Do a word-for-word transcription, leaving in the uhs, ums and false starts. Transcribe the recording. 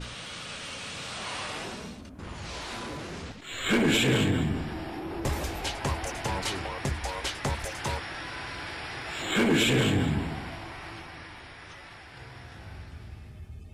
Finish him! Finish him!